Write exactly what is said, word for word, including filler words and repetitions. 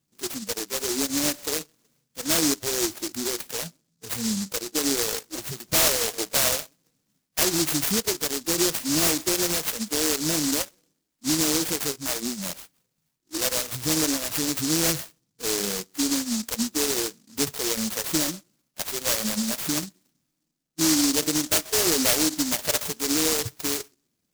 es un territorio bien nuestro, que nadie puede discutir esto, es un territorio usurpado, ocupado. Hay diecisiete territorios no autónomos en todo el mundo, y uno de esos es Malvinas. La Organización de las Naciones Unidas eh, tiene un comité de descolonización, hacer la denominación, y lo que me impactó de la última frase que leo es que